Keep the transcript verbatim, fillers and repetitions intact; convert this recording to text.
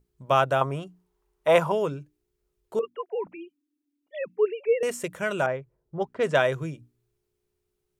बादामी, ऐहोल, कुर्तुकोटी ऐं पुलिगेरे सिखण लाइ मुख्य जाइ हुई।